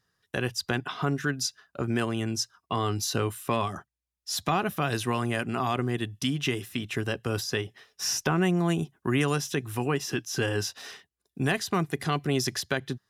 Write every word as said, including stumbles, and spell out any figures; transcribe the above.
that it's spent hundreds of millions on so far. Spotify is rolling out an automated D J feature that boasts a stunningly realistic voice, it says. Next month, the company is expected